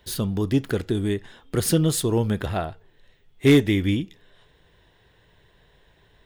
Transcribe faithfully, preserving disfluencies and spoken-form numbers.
संबोधित करते हुए प्रसन्न स्वरों में कहा, हे देवी,